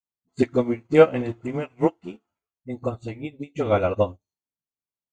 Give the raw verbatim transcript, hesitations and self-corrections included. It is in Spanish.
Se convirtió en el primer rookie en conseguir dicho galardón.